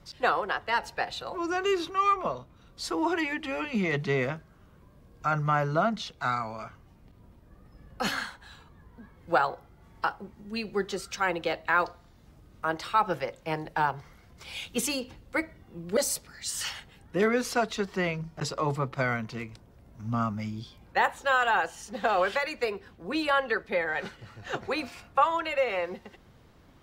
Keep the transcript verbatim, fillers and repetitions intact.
No, not that special. Well, then he's normal. So what are you doing here, dear? On my lunch hour. Well, uh, we were just trying to get out on top of it. And, um, you see, Rick whispers. There is such a thing as overparenting, Mommy. That's not us. No, if anything, we underparent. We phone it in.